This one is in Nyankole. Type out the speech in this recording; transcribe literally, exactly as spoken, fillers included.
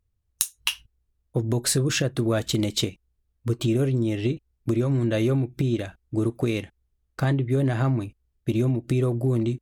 Obubokisi bushatu bwa kinekye butiire orunyiriri buri omunda y'omupiira gurikwera kandi byona hamwe biri omupiira ogundi